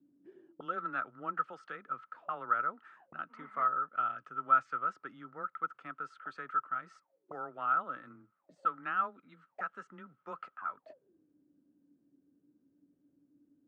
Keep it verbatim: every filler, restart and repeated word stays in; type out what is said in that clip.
live in that wonderful state of Colorado, not too far uh, to the west of us, but you worked with Campus Crusade for Christ for a while, and so now you've got this new book out.